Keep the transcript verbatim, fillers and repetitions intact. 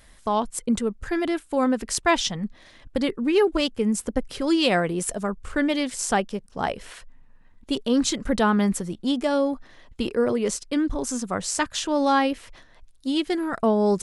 thoughts into a primitive form of expression, but it reawakens the peculiarities of our primitive psychic life. The ancient predominance of the ego, the earliest impulses of our sexual life, even our old